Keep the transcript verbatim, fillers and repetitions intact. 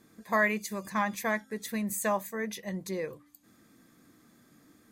party to a contract between Selfridge and Do.